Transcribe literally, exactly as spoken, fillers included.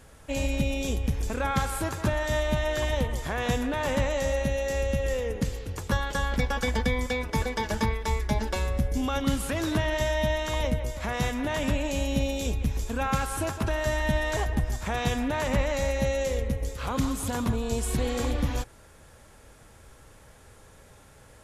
रास्ते हैं नए, मंजिलें हैं नहीं, रास्ते हैं नए, हम ज़मीं से